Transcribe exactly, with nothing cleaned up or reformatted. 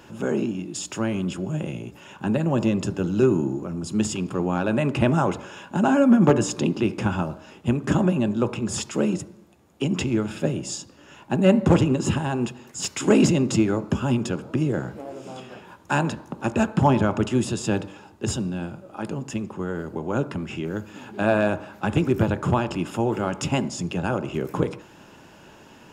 very strange way, and then went into the loo and was missing for a while, and then came out. And I remember distinctly, Cathal, him coming and looking straight into your face, and then putting his hand straight into your pint of beer. And at that point, our producer said, listen, uh, I don't think we're, we're welcome here. Uh, I think we better quietly fold our tents and get out of here quick.